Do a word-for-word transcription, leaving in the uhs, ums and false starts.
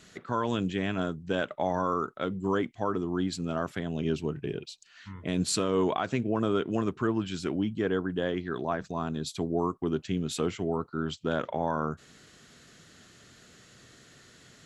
Carl and Jana that are a great part of the reason that our family is what it is. Mm. And so I think one of the, one of the privileges that we get every day here at Lifeline is to work with a team of social workers that are